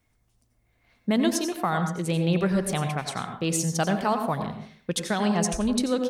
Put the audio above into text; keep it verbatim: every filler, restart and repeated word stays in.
Mendocino Farms is a neighborhood sandwich restaurant based in Southern California, which currently has twenty-two locations